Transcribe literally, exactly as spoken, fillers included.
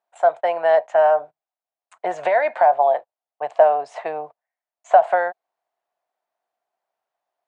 something that um, is very prevalent with those who suffer